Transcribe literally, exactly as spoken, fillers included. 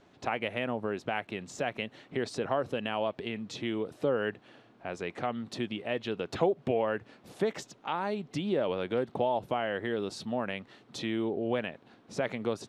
Tyga Hanover is back in second. Here's Siddhartha now up into third as they come to the edge of the tote board. Fixed Idea with a good qualifier here this morning to win it. Second goes to